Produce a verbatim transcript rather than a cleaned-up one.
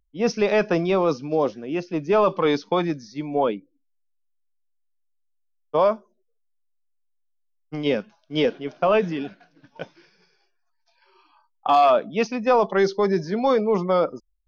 Если это невозможно, если дело происходит зимой, то нет, нет, не в холодильник. А если дело происходит зимой, нужно